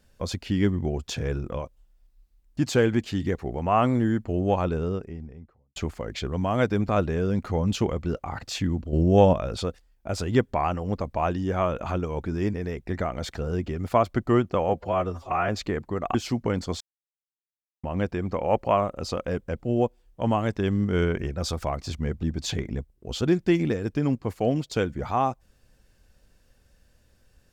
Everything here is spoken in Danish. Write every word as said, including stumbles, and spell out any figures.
og så kigger vi på vores tal, og de tal, vi kigger på, hvor mange nye brugere har lavet en, en konto for eksempel. Hvor mange af dem, der har lavet en konto, er blevet aktive brugere, altså, altså ikke bare nogen, der bare lige har, har logget ind en enkelt gang og skrevet igen, men faktisk begyndt at oprette et regnskab, begyndt at det er super interessant. Mange af dem, der opretter, altså er, er brugere, og mange af dem øh, ender så faktisk med at blive betalende brugere. Så det er en del af det, det er nogle performance-tal, vi har.